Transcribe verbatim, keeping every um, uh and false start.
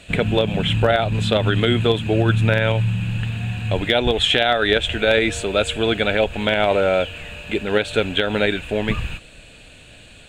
A couple of them were sprouting, so I've removed those boards now. Uh, we got a little shower yesterday, so that's really going to help them out, uh, getting the rest of them germinated for me.